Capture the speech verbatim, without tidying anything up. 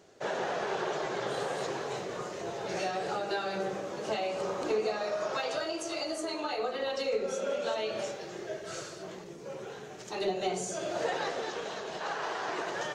Oh no. Okay, here we go. Wait, do I need to do it in the same way? What did I do? Something like... I'm gonna miss.